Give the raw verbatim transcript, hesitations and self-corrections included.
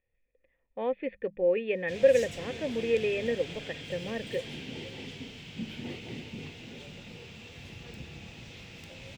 ஆஃபீஸ்க்கு போய் என் நண்பர்களை பார்க்க முடியலையேன்னு ரொம்ப கஷ்டமா இருக்கு.